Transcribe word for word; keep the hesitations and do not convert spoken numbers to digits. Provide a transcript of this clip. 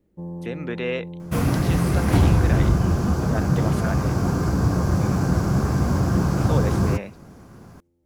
全部でよんじゅっさくひんぐらいやってますかね。そうですね。